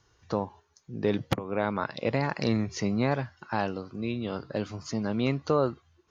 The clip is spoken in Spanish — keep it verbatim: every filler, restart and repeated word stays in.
El propósito del programa era enseñar a los niños el funcionamiento